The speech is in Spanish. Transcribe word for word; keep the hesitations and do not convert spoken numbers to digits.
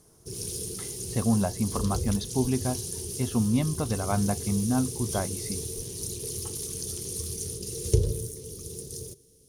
Según las informaciones públicas, es un miembro de la banda criminal Kutaisi.